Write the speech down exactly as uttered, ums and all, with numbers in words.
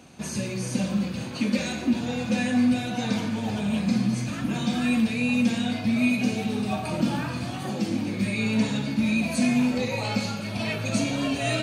Say something, you got more than other boys. Now you may not be good looking, or you may not be too rich, but you never